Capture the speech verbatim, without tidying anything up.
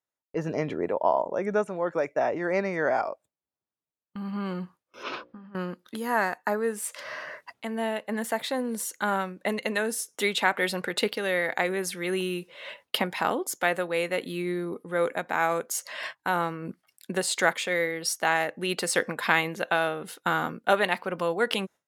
is an injury at all. Like, it doesn't work like that. You're in or you're out. Mm-hmm. Mm-hmm. Yeah, I was in the in the sections, um, and in those three chapters in particular, I was really compelled by the way that you wrote about um, the structures that lead to certain kinds of um, of inequitable working